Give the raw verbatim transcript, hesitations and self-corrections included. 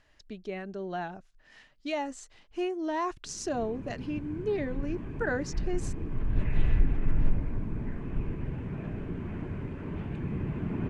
began to laugh. Yes, he laughed so that he nearly burst his...